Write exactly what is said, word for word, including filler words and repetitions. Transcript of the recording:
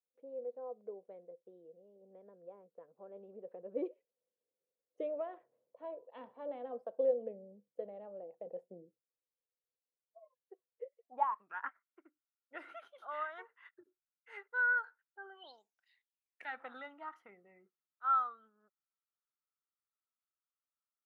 พี่ไม่ชอบดูแฟนตาซีนี่แนะนำยากจังเพราะในนี้มีแต่แฟนตาซี จริงปะถ้าอ่ะถ้าแนะนำสักเรื่องหนึ่งจะแนะนำอะไรแฟนตาซี ยากนะ โอ๊ย ตลกกลายเป็นเรื่องยากเฉยเลย อืม